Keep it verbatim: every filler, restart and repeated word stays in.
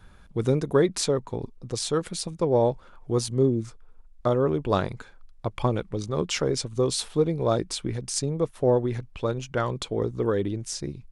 Within the great circle, the surface of the wall was smooth, utterly blank. Upon it was no trace of those flitting lights we had seen before we had plunged down toward the radiant sea.